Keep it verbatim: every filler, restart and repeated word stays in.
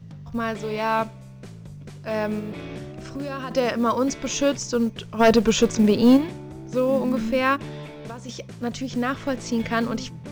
mal so, ja, ähm, früher hat er immer uns beschützt und heute beschützen wir ihn, so mhm. ungefähr. Was ich natürlich nachvollziehen kann und ich